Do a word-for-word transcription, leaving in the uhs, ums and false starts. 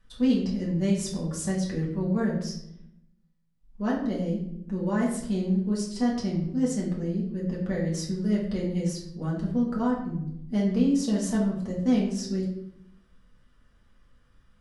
sweet, and they spoke such beautiful words. One day, the wise king was chatting pleasantly with the birds who lived in his wonderful garden, and these are some of the things which